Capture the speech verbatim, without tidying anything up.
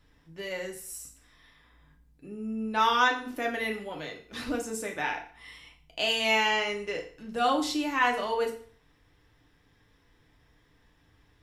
this non-feminine woman. Let's just say that. And though she has always